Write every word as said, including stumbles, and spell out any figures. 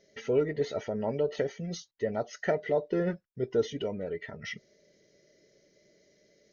Folge des Aufeinandertreffens der Nazca-Platte mit der südamerikanischen.